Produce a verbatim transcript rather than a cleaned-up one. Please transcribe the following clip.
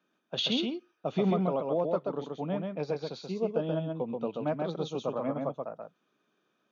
Així, afirma que la quota corresponent és excessiva tenint en compte els metres de soterrament afectats.